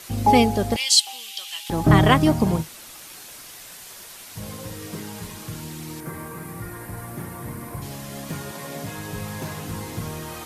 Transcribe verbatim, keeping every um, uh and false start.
cento tres punto catro, a Radio Común.